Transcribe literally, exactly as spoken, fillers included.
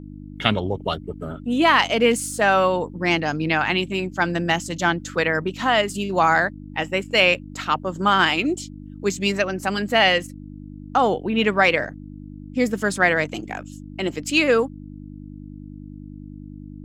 kind of look like with that? Yeah, it is so random, you know, anything from the message on Twitter, because you are, as they say, top of mind, which means that when someone says, oh, we need a writer, here's the first writer I think of. And if it's you,